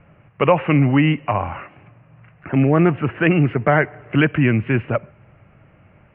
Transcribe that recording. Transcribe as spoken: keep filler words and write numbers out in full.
but often we are. And one of the things about Philippians is that